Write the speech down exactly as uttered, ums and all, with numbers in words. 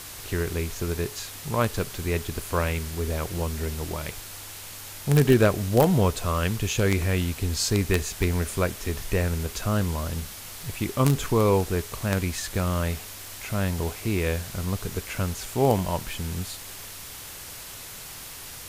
accurately so that it's right up to the edge of the frame without wandering away. I'm going to do that one more time to show you how you can see this being reflected down in the timeline. If you untwirl the cloudy sky triangle here and look at the transform options,